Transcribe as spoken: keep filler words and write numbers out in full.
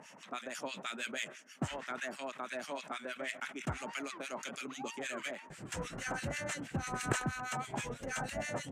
J de J de B, J de J de J de B. Aquí están los peloteros que todo el mundo quiere ver.